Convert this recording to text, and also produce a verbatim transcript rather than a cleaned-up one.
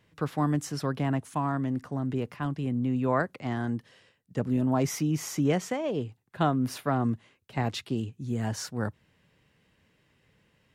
Performances Organic Farm in Columbia County in New York, and W N Y C C S A comes from Katchke. Yes, we're